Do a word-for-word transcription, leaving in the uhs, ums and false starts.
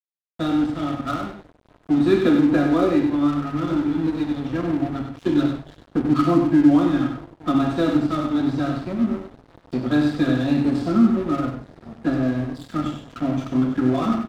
Vous êtes à l'Ottawa et probablement l'une des régions où on a poussé le bouchon le plus loin en matière de centralisation. C'est presque indécent, là, euh, quand, quand, quand on a pu voir.